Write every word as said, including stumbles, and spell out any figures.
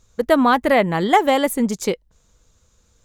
கொடுத்த மாத்திரை நல்லா வேலை செஞ்சுச்சு.